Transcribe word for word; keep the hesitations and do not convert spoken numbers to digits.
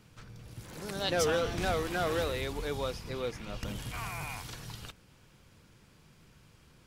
Remember that no, time? Really, no, no, really, it, it was, it was nothing.